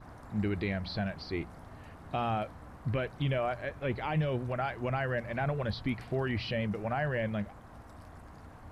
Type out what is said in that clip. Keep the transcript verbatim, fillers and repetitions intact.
into a damn Senate seat. Uh, but you know, I, like I know when I when I ran, and I don't want to speak for you, Shane, but when I ran, like